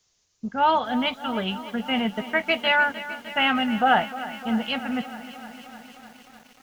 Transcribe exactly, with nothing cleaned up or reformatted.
Gull initially presented the cricketer Salmon Butt in the infamous